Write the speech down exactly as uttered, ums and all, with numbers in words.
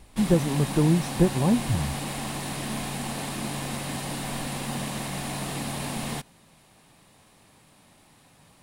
He doesn't look the least bit like him.